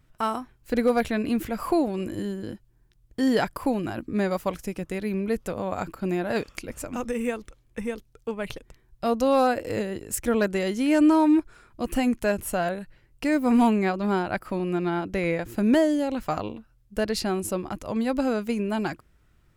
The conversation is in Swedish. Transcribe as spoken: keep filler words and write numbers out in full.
Ja. För det går verkligen inflation i, i aktioner med vad folk tycker att det är rimligt att aktionera ut. Liksom. Ja, det är helt, helt overkligt. Och då eh, scrollade jag igenom och tänkte att så här, gud vad många av de här aktionerna det är för mig i alla fall. Där det känns som att om jag behöver vinna den här